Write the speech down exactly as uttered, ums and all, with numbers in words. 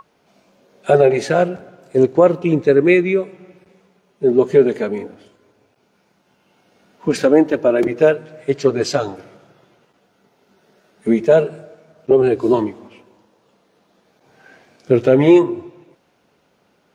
analizar el cuarto intermedio del bloqueo de caminos, justamente para evitar hechos de sangre, evitar problemas económicos, pero también